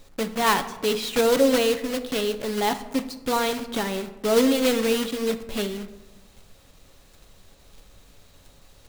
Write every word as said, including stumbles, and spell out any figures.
With that they strode away from the cave and left the blind giant groaning and raging with pain.